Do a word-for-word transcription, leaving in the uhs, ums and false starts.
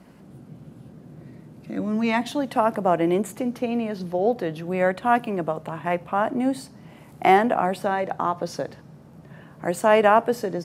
Okay, when we actually talk about an instantaneous voltage, we are talking about the hypotenuse and our side opposite. Our side opposite is